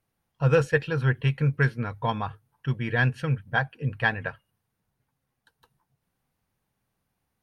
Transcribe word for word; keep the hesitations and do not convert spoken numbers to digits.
Other settlers were taken prisoner, to be ransomed back in Canada.